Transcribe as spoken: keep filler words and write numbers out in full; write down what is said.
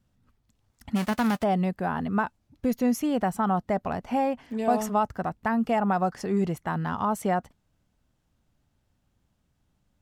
Niin tätä mä teen nykyään. Niin mä pystyn siitä sanoa Tepolle, että hei, Joo. voiko sä vatkata tämän kerman, voiko sä yhdistää nämä asiat.